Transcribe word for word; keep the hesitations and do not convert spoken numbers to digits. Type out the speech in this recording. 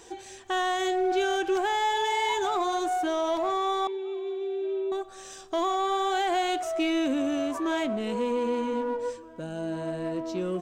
and your dwelling also. Oh, excuse my name, but you'll